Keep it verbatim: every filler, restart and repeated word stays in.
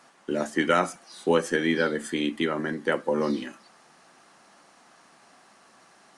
La ciudad fue cedida definitivamente a Polonia.